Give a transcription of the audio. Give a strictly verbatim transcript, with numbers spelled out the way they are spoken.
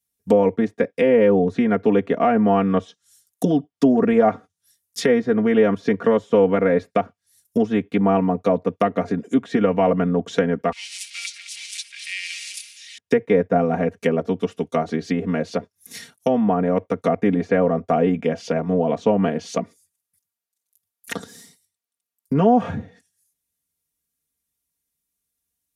ball piste e u. Siinä tulikin aimoannos kulttuuria Jason Williamsin crossovereista musiikkimaailman kautta takaisin yksilövalmennukseen, jota tekee tällä hetkellä. Tutustukaa siis ihmeessä hommaan ja ottakaa tiliseurantaa I G:ssä ja muualla someissa. No,